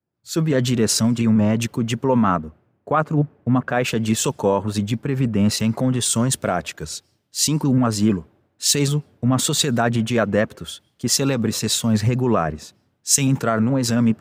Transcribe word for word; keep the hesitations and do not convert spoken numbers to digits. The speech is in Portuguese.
Sob a direção de um médico diplomado. quatro. Uma caixa de socorros e de previdência em condições práticas. cinco. Um asilo. seis. Uma sociedade de adeptos, que celebre sessões regulares, sem entrar num exame